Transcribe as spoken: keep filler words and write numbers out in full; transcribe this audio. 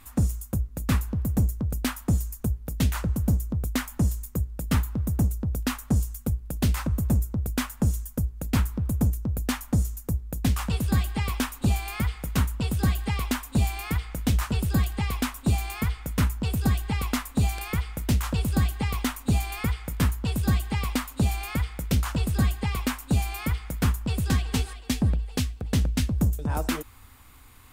House